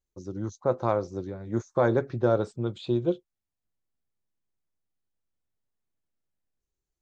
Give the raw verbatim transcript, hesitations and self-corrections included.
Yufka tarzıdır yani. Yufka ile pide arasında bir şeydir.